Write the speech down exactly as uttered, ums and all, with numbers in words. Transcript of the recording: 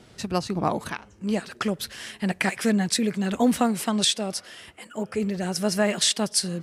de belasting omhoog gaat. Ja, dat klopt. En dan kijken we natuurlijk naar de omvang van de stad. En ook inderdaad wat wij als stad